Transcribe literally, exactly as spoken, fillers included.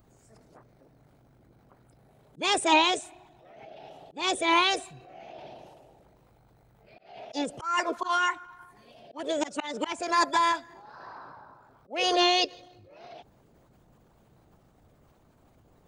This is, this is, is pardon for, which is a transgression of the, we need